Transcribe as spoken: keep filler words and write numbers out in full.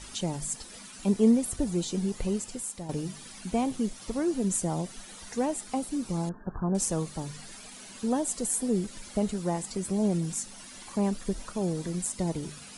chest, and in this position he paced his study. Then he threw himself, dressed as he was, upon a sofa, less to sleep than to rest his limbs, cramped with cold and study.